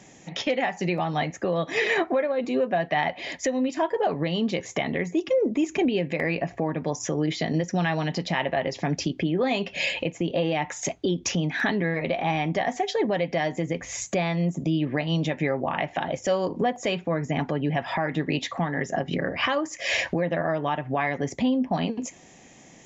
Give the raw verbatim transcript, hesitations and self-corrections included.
A kid has to do online school. What do I do about that? So when we talk about range extenders, these can, these can be a very affordable solution. This one I wanted to chat about is from T P Link. It's the A X eighteen hundred. And essentially what it does is extends the range of your Wi-Fi. So let's say, for example, you have hard to reach corners of your house where there are a lot of wireless pain points.